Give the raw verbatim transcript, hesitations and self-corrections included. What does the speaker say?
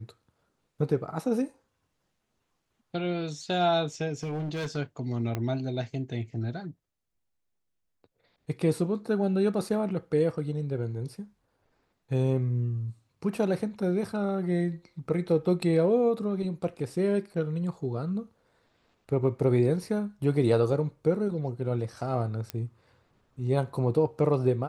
¿No te pasa así? Pero, o sea, se- según yo, eso es como normal de la gente en general. Es que suponte cuando yo paseaba en los espejos aquí en Independencia, em, pucha, la gente deja que el perrito toque a otro, que hay un parque cerca, los niños jugando. Pero por providencia, yo quería tocar un perro y como que lo alejaban así. Y eran como todos perros de